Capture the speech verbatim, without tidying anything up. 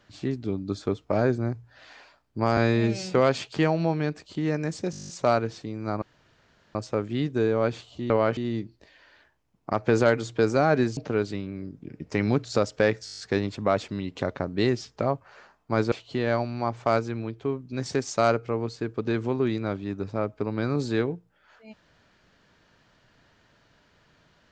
do, dos seus pais, né? Mas eu Sim. acho que é um momento que é necessário, assim, na no- nossa vida. Eu acho que, eu acho que, apesar dos pesares, trazem, tem muitos aspectos que a gente bate meio que a cabeça e tal, mas eu acho que é uma fase muito necessária para você poder evoluir na vida, sabe? Pelo menos eu. Sim.